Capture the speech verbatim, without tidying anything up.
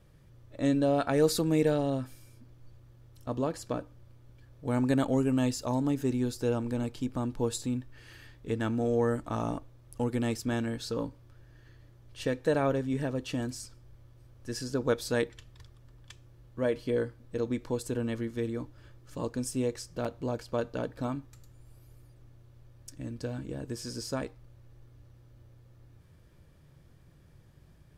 And uh, I also made a a blogspot where I'm gonna organize all my videos that I'm gonna keep on posting in a more uh, organized manner. So check that out if you have a chance. This is the website right here. It'll be posted on every video, falcon c x dot blogspot dot com. And uh, yeah, this is the site.